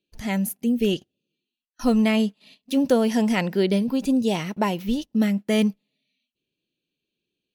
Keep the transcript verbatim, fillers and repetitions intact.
Times tiếng Việt. Hôm nay, chúng tôi hân hạnh gửi đến quý thính giả bài viết mang tên